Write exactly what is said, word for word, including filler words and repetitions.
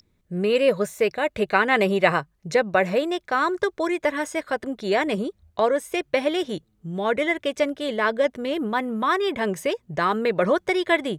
मेरे गुस्से का ठिकाना नहीं रहा जब बढ़ई ने काम तो पूरी तरह से खत्म किया नहीं और उससे पहले ही मॉड्यूलर किचन की लागत में मनमाने ढंग से दाम में बढ़ोतरी कर दी।